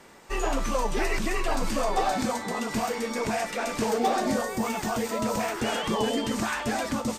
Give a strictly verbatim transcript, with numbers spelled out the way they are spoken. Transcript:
Get it on the floor, get it, get it on the floor. You don't wanna party, then your ass gotta go. You don't wanna party, then your ass gotta go. You can ride down this motherfucker.